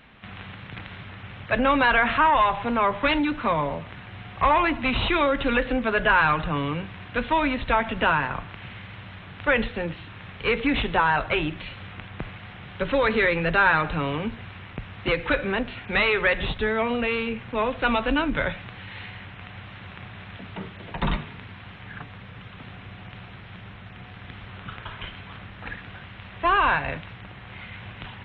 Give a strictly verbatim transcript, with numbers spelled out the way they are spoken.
But no matter how often or when you call, always be sure to listen for the dial tone before you start to dial. For instance, if you should dial eight, before hearing the dial tone, the equipment may register only, well, some other number. Five.